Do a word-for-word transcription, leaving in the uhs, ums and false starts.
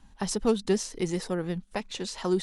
I suppose this is a sort of infectious hallucination